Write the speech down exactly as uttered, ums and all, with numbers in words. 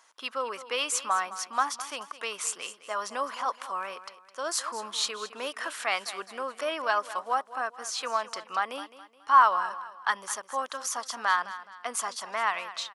People with base minds must think basely. There was no help for it. Those whom she would make her friends would know very well for what purpose she wanted money, power, and the support of such a man and such a marriage.